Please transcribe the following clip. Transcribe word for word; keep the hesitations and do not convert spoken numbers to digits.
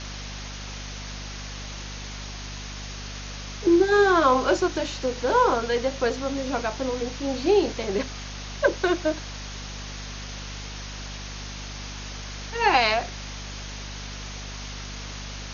Não, eu só tô estudando e depois vou me jogar pelo LinkedIn, entendeu? É,